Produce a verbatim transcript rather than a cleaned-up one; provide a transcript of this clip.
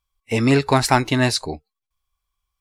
Emil Constantinescu.